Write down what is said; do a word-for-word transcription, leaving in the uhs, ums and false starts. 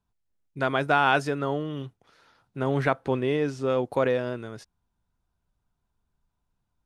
Ainda mais da Ásia, não, não japonesa ou coreana, assim.